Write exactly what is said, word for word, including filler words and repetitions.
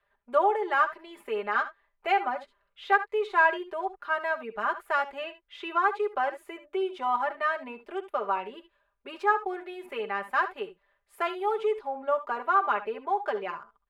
દોઢ લાખની સેના તેમજ શક્તિશાળી તોપખાના વિભાગ સાથે શિવાજી પર સિદ્દી જૌહરના નેતૃત્વવાળી બીજાપુરની સેના સાથે સંયોજિત હુમલો કરવા માટે મોકલ્યા.